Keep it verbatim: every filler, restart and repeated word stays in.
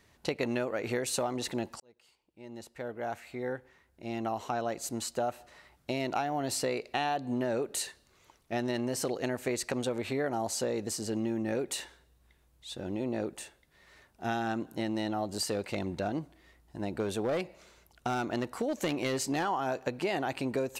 take a note right here. So I'm just going to click in this paragraph here and I'll highlight some stuff. And I want to say add note. And then this little interface comes over here and I'll say this is a new note. So new note. Um, and then I'll just say, okay, I'm done. And that goes away. Um, and the cool thing is now, uh, again, I can go through